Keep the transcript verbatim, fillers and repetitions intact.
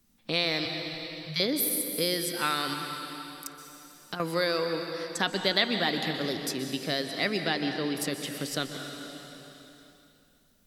And this is um, a real topic that everybody can relate to, because everybody's always searching for something.